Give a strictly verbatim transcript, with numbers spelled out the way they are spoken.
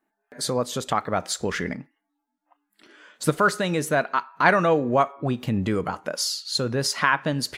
So let's just talk about the school shooting. So the first thing is that I, I don't know what we can do about this. So this happens